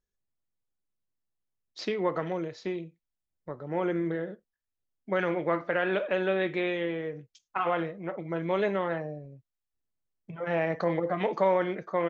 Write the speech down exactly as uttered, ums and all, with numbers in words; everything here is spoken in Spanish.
Sí, guacamole, sí. Guacamole, me- bueno, gua- pero es lo, es lo de que... Ah, vale, no, el mole no es, no es con guacamole,